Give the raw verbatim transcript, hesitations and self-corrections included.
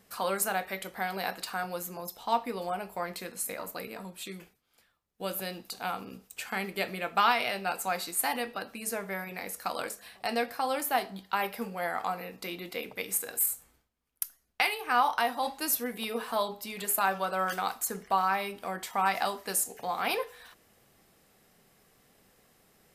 colors that I picked apparently at the time was the most popular one according to the sales lady. I hope she wasn't um, trying to get me to buy it and that's why she said it, but these are very nice colors. And they're colors that I can wear on a day-to-day basis. Anyhow, I hope this review helped you decide whether or not to buy or try out this line.